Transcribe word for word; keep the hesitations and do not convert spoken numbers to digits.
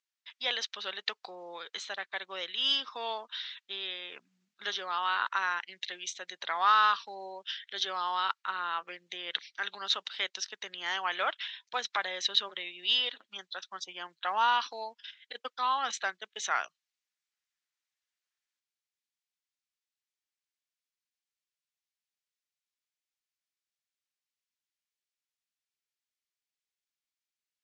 y al esposo le tocó estar a cargo del hijo, eh, lo llevaba a entrevistas de trabajo, lo llevaba a vender algunos objetos que tenía de valor, pues para eso sobrevivir mientras conseguía un trabajo, le tocaba bastante pesado.